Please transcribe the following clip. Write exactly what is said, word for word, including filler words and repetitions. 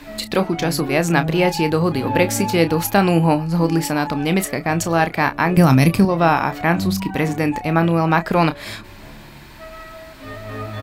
Trochu času viac na prijatie dohody o Brexite, dostanú ho, zhodli sa na tom nemecká kancelárka Angela Merkelová a francúzsky prezident Emmanuel Macron.